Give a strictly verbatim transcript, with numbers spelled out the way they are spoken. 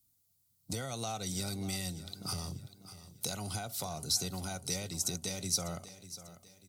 there are a lot of young men um, that don't have fathers. They don't have daddies. Their daddies are